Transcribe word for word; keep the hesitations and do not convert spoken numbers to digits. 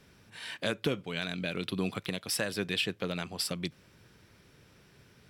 Több olyan emberről tudunk, akinek a szerződését például nem hosszabbít